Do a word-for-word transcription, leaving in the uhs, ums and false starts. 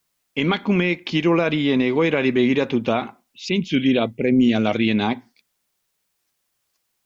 Emakume kirolarien egoerari begiratuta, zeintzuk dira premia larrienak?